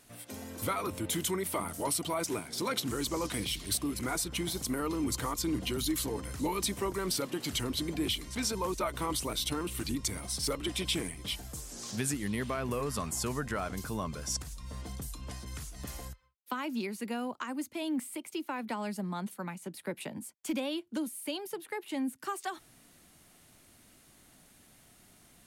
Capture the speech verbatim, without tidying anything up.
Valid through two twenty-five while supplies last. Selection varies by location. Excludes Massachusetts, Maryland, Wisconsin, New Jersey, Florida. Loyalty program subject to terms and conditions. Visit Lowe's.com slash terms for details. Subject to change. Visit your nearby Lowe's on Silver Drive in Columbus. Five years ago, I was paying sixty-five dollars a month for my subscriptions. Today, those same subscriptions cost a